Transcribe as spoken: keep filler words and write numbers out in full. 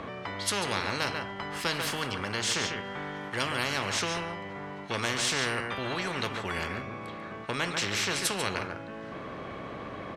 做完了吩咐你们的事，仍然要说，我们是无用的仆人，我们只是做了